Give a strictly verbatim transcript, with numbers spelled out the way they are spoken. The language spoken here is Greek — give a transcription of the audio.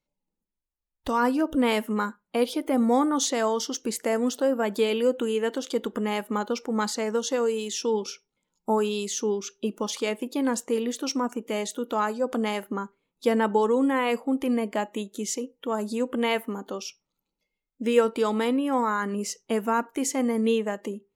Το Άγιο Πνεύμα έρχεται μόνο σε όσους πιστεύουν στο Ευαγγέλιο του Ύδατος και του Πνεύματος που μας έδωσε ο Ιησούς. Ο Ιησούς υποσχέθηκε να στείλει στους μαθητές του το Άγιο Πνεύμα για να μπορούν να έχουν την εγκατοίκηση του Αγίου Πνεύματος. Διότι ο μεν Ιωάννης ευάπτισεν εν ύδατι